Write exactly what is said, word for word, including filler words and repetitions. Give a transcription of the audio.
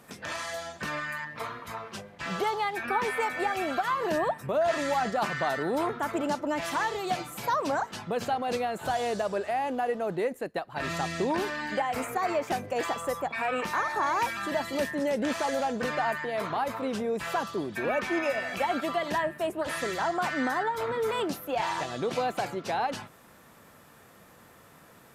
Dengan konsep yang baru, berwajah baru, tapi dengan pengacara yang sama. Bersama dengan saya Double N, Narinuddin setiap hari Sabtu. Dan saya Syamika Ishak setiap hari Ahad. Sudah semestinya di saluran berita R T M My Preview satu dua tiga. Dan juga live Facebook Selamat Malam Malaysia. Jangan lupa saksikan